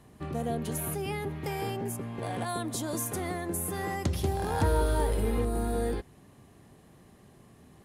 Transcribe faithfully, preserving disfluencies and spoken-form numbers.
that I'm just seeing things, that I'm just insecure. I want